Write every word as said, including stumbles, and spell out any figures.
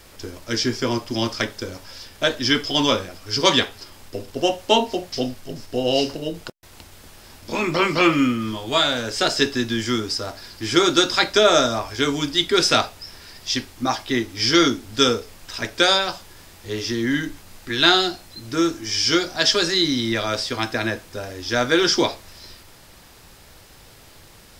Je vais faire un tour en tracteur. Allez, je vais prendre l'air. Je reviens. Boum, boum, boum. Ouais, ça c'était du jeu, ça. Jeu de tracteur. Je vous dis que ça. J'ai marqué jeu de tracteur et j'ai eu plein de jeux à choisir sur internet. J'avais le choix.